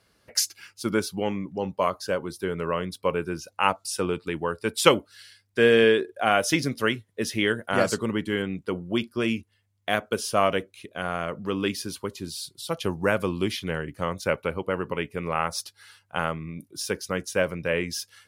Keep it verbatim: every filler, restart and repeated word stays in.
So this one one box set was doing the rounds, but it is absolutely worth it. So the uh, season three is here. Uh, yes. They're going to be doing the weekly episodic uh, releases, which is such a revolutionary concept. I hope everybody can last um, six nights, seven days.